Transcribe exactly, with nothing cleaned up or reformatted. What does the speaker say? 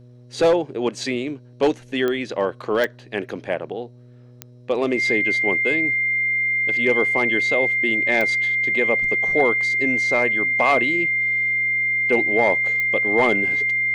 So, it would seem, both theories are correct and compatible. But let me say just one thing. If you ever find yourself being asked to give up the quarks inside your body, don't walk, but run